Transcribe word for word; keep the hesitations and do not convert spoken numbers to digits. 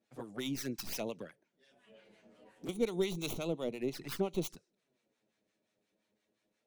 have a reason to celebrate. We've got a reason to celebrate it. It's, it's not just